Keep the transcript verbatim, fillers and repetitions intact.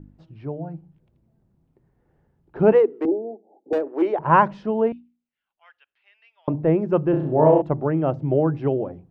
joy? Could it be that we actually are depending on things of this world to bring us more joy